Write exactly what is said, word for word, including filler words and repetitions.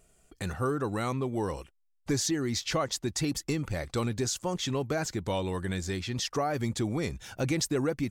and heard around the world. The series charts the tape's impact on a dysfunctional basketball organization striving to win against their reputation